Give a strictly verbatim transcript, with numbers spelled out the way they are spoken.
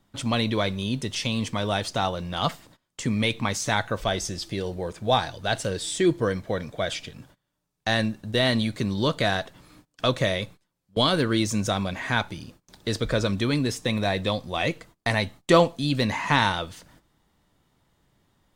much money do I need to change my lifestyle enough to make my sacrifices feel worthwhile? That's a super important question. And then you can look at, okay, one of the reasons I'm unhappy is because I'm doing this thing that I don't like, and I don't even have